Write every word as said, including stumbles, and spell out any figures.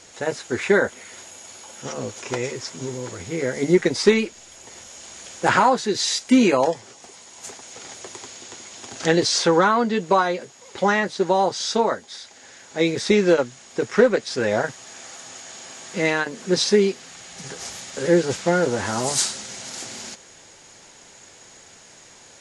That's for sure. Okay, let's move over here. And you can see the house is steel and it's surrounded by plants of all sorts. Uh, you can see the, the privets there. And let's see, there's the front of the house.